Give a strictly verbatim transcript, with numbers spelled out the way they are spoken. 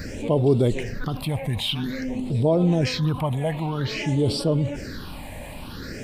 pobudek patriotycznych. Wolność, niepodległość jest on